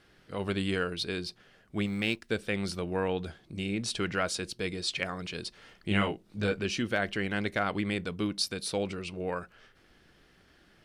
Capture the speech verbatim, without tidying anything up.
over the years is we make the things the world needs to address its biggest challenges. You know, the, the shoe factory in Endicott, we made the boots that soldiers wore.